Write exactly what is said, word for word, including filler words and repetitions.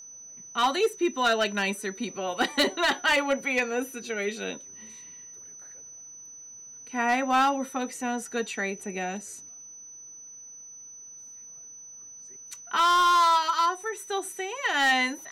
All these people are like nicer people than I would be in this situation. Okay, well, we're focusing on his good traits, I guess. Ah, Offer still stands.